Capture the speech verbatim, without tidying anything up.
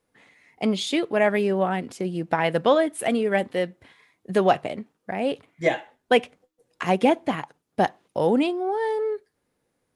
and shoot whatever you want till you buy the bullets and you rent the the weapon, right? Yeah. Like, I get that, but owning one,